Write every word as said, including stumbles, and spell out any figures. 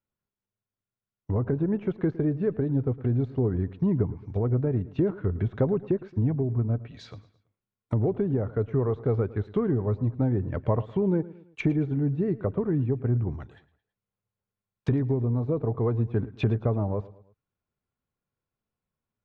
В академической среде принято в предисловии к книгам благодарить тех, без кого текст не был бы написан. Вот и я хочу рассказать историю возникновения Парсуны через людей, которые ее придумали. Три года назад руководитель телеканала